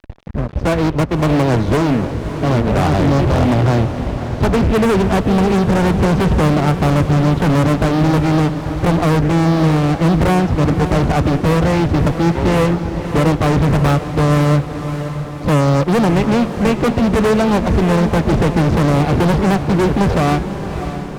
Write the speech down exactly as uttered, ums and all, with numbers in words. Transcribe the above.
sa iba't ibang mga zone ng ating mga pamahay. So basically, yung ating mga infrared sensors po, nakakalat naman siya. Meron tayong nilagay na from our main uh, entrance, meron po tayo sa ating terrace, sa kitchen, meron tayo sa back door. So, yun na, may, may, may continue lang kasi meron thirty seconds na as soon as inactivate mo siya,